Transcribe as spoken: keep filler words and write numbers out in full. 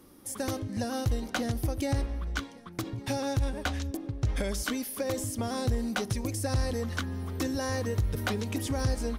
Stop loving, can't forget her. Her sweet face smiling, get you excited, delighted, the feeling keeps rising.